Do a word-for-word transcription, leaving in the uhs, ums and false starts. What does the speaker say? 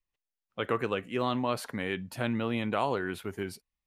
Like, okay, like Elon Musk made ten million dollars with his